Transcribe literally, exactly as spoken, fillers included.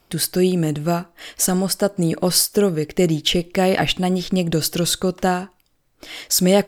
Tu stojíme dva, samostatný ostrovy, který čekají, až na nich někdo ztroskotá. Jsme jak